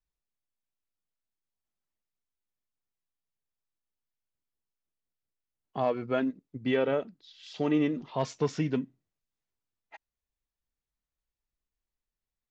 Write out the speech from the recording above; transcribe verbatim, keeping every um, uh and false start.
Abi ben bir ara Sony'nin hastasıydım.